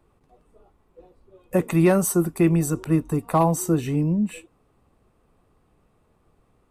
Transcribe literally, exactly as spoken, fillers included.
A criança de camisa preta e calça jeans